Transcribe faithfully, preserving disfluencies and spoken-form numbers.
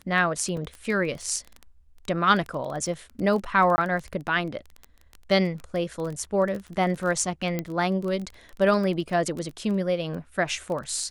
Now it seemed furious, demoniacal, as if no power on earth could bind it. Then playful and sportive, then for a second languid, but only because it was accumulating fresh force.